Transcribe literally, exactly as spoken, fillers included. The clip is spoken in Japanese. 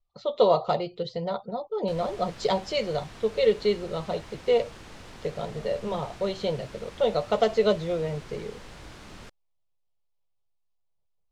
外はカリッとして、な、中に何が、チあ、チーズだ。溶けるチーズが入ってて、って感じで、まあ、美味しいんだけど、とにかく形がじゅうえんっていう。